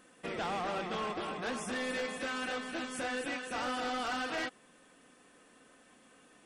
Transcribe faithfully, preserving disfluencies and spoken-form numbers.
डालो नजर करम सरकार